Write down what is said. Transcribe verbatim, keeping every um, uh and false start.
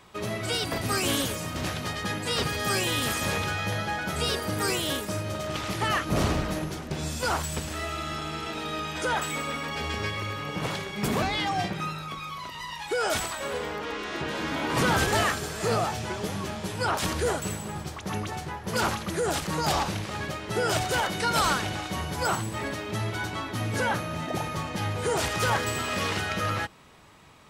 Deep freeze! Deep freeze! Deep freeze! Ha! Ugh. Ugh. Well. Ugh. Ugh. Ugh. Come on!